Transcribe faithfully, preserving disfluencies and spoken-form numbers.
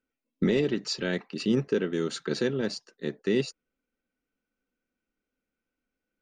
Meerits rääkis intervjuus ka sellest, et Eesti